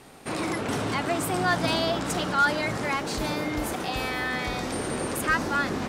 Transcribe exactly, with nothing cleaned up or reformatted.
Every single day, take all your directions and just have fun.